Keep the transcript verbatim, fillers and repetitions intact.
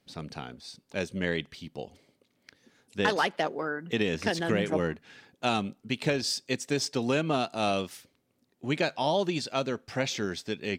sometimes as married people. That I like that word. It is. It's a great word. Um, because it's this dilemma of we got all these other pressures that